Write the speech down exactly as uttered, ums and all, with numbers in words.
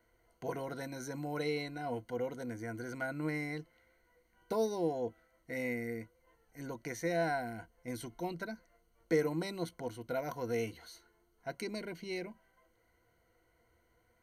por órdenes de Morena o por órdenes de Andrés Manuel. Todo eh, en lo que sea en su contra, pero menos por su trabajo de ellos. ¿A qué me refiero?